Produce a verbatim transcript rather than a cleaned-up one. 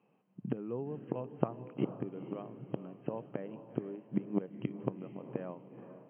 The lower floor sunk into the ground and I saw panicked tourists being rescued from the hotel.